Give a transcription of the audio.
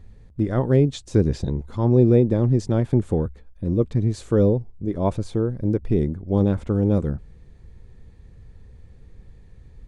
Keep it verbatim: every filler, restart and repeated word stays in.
The outraged citizen calmly laid down his knife and fork and looked at his frill, the officer, and the pig, one after another.